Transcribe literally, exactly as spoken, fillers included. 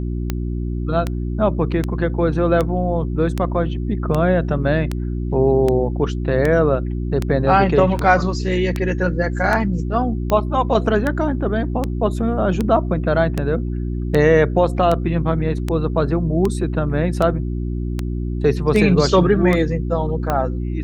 Né? Não, porque qualquer coisa eu levo uns dois pacotes de picanha também, ou costela, dependendo do Ah, que a então gente no for caso fazer. você ia querer trazer a carne, então? Posso, não, posso trazer a carne também, posso, posso ajudar para inteirar, entendeu? É, posso estar pedindo para minha esposa fazer o mousse também, sabe? Não sei se vocês Sim, de gostam de mousse. sobremesa, então, no caso.